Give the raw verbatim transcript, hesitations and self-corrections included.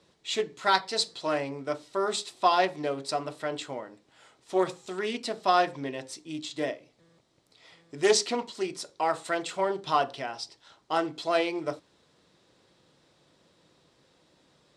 should practice playing the first five notes on the French horn for three to five minutes each day. This completes our French horn podcast on playing the